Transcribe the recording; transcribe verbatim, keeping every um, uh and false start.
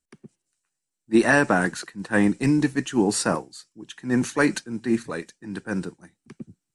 The airbags contain individual cells which can inflate and deflate independently.